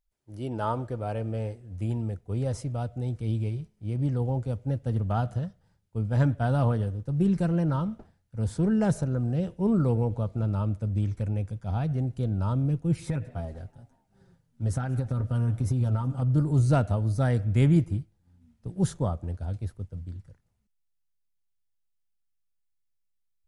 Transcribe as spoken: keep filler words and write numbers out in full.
जी, नाम के बारे में दीन में कोई ऐसी बात नहीं कही गई। ये भी लोगों के अपने तजुर्बात हैं। कोई वहम पैदा हो जाए तो तब्दील कर ले नाम। रसूलुल्लाह सल्लल्लाहु अलैहि वसल्लम ने उन लोगों को अपना नाम तब्दील करने का कहा जिनके नाम में कोई शिर्क पाया जाता था। मिसाल के तौर पर अगर किसी का नाम अब्दुल उज़्ज़ा था, उज़्ज़ा एक देवी थी, तो उसको आपने कहा कि इसको तब्दील कर।